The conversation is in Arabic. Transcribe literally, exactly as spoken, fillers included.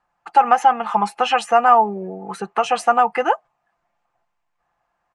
اكتر مثلا من خمستاشر سنة و16 سنة وكده.